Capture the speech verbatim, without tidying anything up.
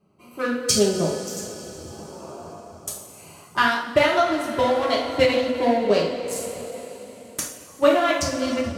Fruit tingles. Uh, Bella was born at thirty-four weeks. When I delivered